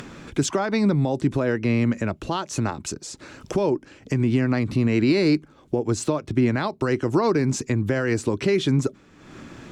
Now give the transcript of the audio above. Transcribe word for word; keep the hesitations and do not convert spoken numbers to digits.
describing the multiplayer game in a plot synopsis. Quote, in the year nineteen eighty-eight, what was thought to be an outbreak of rodents in various locations